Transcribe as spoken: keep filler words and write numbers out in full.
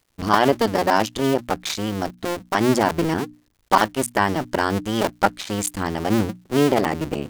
ಭಾರತದ ರಾಷ್ಟ್ರೀಯ ಪಕ್ಷಿ ಮತ್ತು ಪಂಜಾಬಿನ ಪಾಕಿಸ್ತಾನ ಪ್ರಾಂತೀಯ ಪಕ್ಷಿ ಸ್ಥಾನವನ್ನು ನೀಡಲಾಗಿದೆ.